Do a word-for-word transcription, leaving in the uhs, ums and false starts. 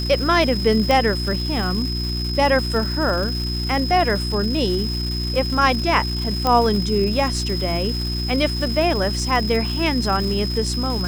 It might have been better for him, better for her, and better for me if my debt had fallen due yesterday and if the bailiffs had their hands on me at this moment.